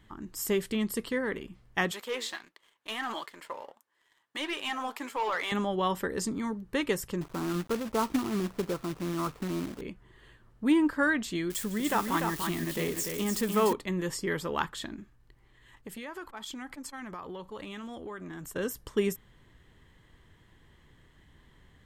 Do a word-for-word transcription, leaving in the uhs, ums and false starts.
safety and security, education, animal control. Maybe animal control or animal welfare isn't your biggest concern, but it definitely makes a difference in your community. We encourage you to read to up read on up your on candidates, candidates and to and vote to... in this year's election. If you have a question or concern about local animal ordinances, please